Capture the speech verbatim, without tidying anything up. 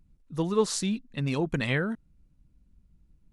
The little seat in the open air?